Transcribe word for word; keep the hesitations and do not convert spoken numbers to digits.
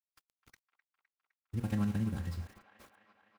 Ini pakai wanita ini udah ada sih.